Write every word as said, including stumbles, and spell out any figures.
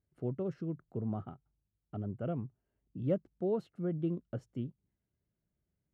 photo shoot कुर्मः अनन्तरं यत् पोस्ट् वेड्डिङ्ग् अस्ति